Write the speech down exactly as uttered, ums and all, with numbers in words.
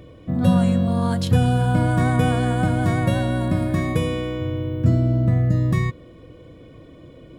愛和唱。